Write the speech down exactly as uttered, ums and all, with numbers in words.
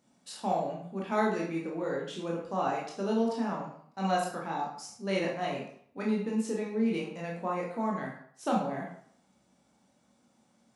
"Home" would hardly be the word she would apply to the little town, unless perhaps, late at night, when you'd been sitting reading in a quiet corner, somewhere.